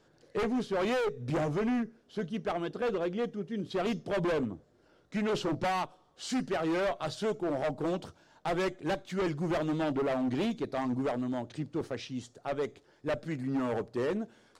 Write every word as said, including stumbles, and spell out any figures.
Et vous seriez bienvenus, ce qui permettrait de régler toute une série de problèmes qui ne sont pas supérieurs à ceux qu'on rencontre avec l'actuel gouvernement de la Hongrie, qui est un gouvernement crypto-fasciste avec l'appui de l'Union européenne,